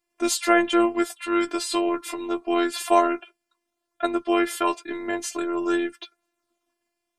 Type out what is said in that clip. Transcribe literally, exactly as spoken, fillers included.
The stranger withdrew the sword from the boy's forehead, and the boy felt immensely relieved.